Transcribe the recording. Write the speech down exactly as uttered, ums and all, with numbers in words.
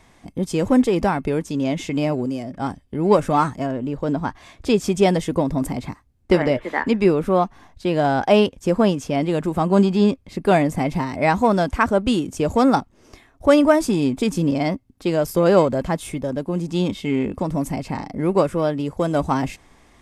就结婚这一段，比如几年、十年、五年啊，如果说啊要离婚的话，这期间的是共同财产，对不对？对，是的。你比如说这个 A 结婚以前，这个住房公积金是个人财产，然后呢，他和 B 结婚了，婚姻关系这几年，这个所有的他取得的公积金是共同财产。如果说离婚的话，